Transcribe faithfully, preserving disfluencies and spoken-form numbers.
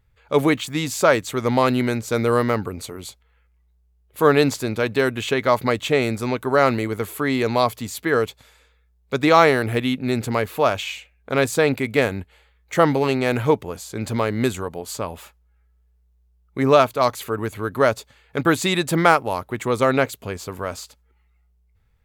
of which these sights were the monuments and the remembrancers. For an instant I dared to shake off my chains and look around me with a free and lofty spirit, but the iron had eaten into my flesh, and I sank again, trembling and hopeless, into my miserable self. We left Oxford with regret, and proceeded to Matlock, which was our next place of rest.